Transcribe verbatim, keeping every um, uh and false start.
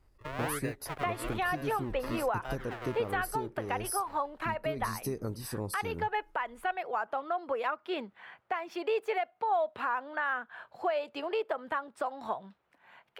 但是听众朋友啊，你怎讲特甲你讲风台要来，啊你搁要办啥物活动拢袂要紧，但是你即个布棚啦、会场你都毋通装潢。